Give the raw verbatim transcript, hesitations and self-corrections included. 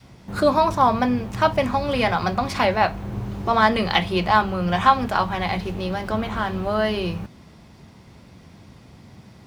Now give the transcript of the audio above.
คือห้องซ้อมมันถ้าเป็นห้องเรียนอ่ะมันต้องใช้แบบประมาณหนึ่งอาทิตย์อ่ะมึงแล้วถ้ามึงจะเอาภายในอาทิตย์นี้มันก็ไม่ทันเว้ย